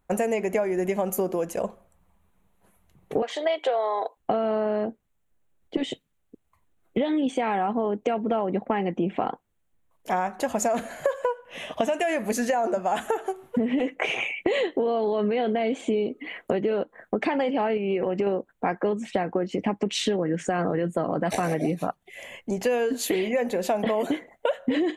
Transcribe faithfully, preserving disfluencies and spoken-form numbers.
在那个钓鱼的地方做多久？我是那种呃，就是扔一下，然后钓不到我就换一个地方。啊，这好像好像钓鱼不是这样的吧？我我没有耐心，我就我看到一条鱼，我就把钩子甩过去，它不吃我就算了，我就走了，我再换个地方。你这属于愿者上钩。